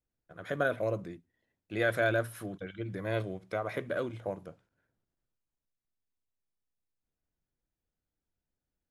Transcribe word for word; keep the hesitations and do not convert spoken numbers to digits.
انا بحب انا الحوارات دي اللي هي فيها لف وتشغيل دماغ وبتاع، بحب قوي الحوار ده.